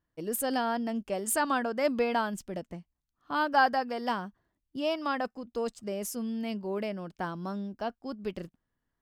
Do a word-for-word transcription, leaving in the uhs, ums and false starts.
ಕೆಲುಸಲ ನಂಗ್ ಕೆಲ್ಸ ಮಾಡೋದೇ ಬೇಡ ಅನ್ಸ್‌ಬಿಡತ್ತೆ. ಹಾಗಾದಾಗೆಲ್ಲ ಏನ್ ಮಾಡಕ್ಕೂ ತೋಚ್ದೇ ಸುಮ್ನೇ ಗೋಡೆ ನೋಡ್ತಾ ಮಂಕಾಗ್ ಕೂತ್ಬಿಟಿರ್ತೀನಿ.